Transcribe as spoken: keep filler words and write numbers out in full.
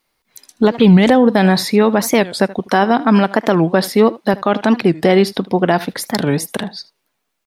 La primera ordenació va ser executada amb la catalogació d'acord amb criteris topogràfics terrestres.